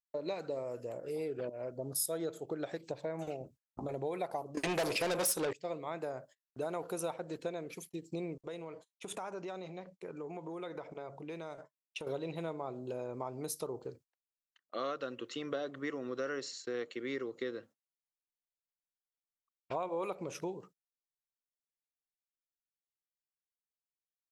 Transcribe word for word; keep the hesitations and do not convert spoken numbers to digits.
لا ده ده ايه ده ده متصيد في كل حته فاهم و- ما انا بقول لك عارضين، ده مش انا بس اللي هيشتغل معاه، ده ده انا وكذا حد تاني. انا شفت اتنين باين ولا شفت عدد يعني هناك اللي هم بيقول لك ده احنا كلنا شغالين هنا مع ال- مع المستر وكده. اه ده انتوا تيم بقى كبير ومدرس آه، كبير وكده. اه بقول لك مشهور.